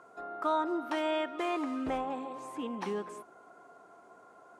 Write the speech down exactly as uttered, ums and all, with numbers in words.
Con về bên mẹ xin được